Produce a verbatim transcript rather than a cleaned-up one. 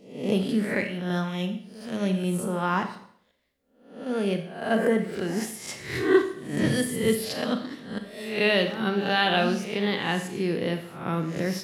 Thank you for emailing. It really means a lot. Really a, a good boost to the system. Good. I'm glad. I was gonna ask you if um there's